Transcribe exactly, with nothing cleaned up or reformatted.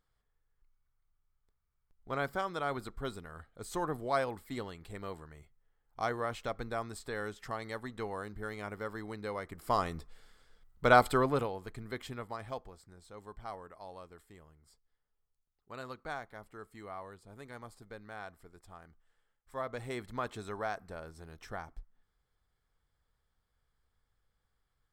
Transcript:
When I found that I was a prisoner, a sort of wild feeling came over me. I rushed up and down the stairs, trying every door and peering out of every window I could find. But after a little, the conviction of my helplessness overpowered all other feelings. When I look back after a few hours, I think I must have been mad for the time, for I behaved much as a rat does in a trap.